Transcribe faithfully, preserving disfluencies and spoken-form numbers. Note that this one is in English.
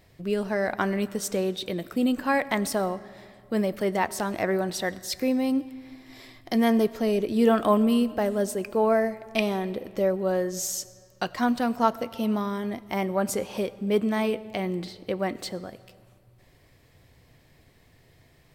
wheel her underneath the stage in a cleaning cart. And so when they played that song, everyone started screaming. And then they played You Don't Own Me by Leslie Gore, and there was a countdown clock that came on, and once it hit midnight and it went to like